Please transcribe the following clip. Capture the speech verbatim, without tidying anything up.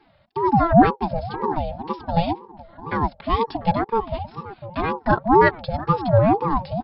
Even though my position lay in the disbelief, I was proud to get up on this, and I got warmed to the best of my ability.